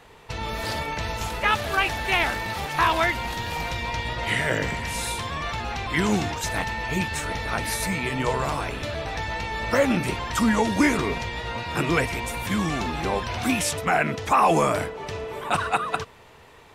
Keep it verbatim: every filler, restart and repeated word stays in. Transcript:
Stop right there, coward! Yes. Use that hatred I see in your eye. Bend it to your will, and let it fuel your Beastman power!